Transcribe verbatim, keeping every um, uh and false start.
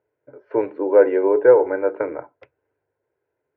Zuntz ugari egotea gomendatzen da.